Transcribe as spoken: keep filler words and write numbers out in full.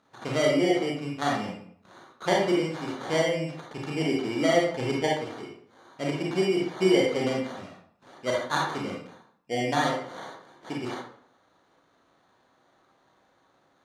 to her lawful companion. Confidence was strong to timidity, love to hypocrisy, and a continued fear for monster, lest accident or malice should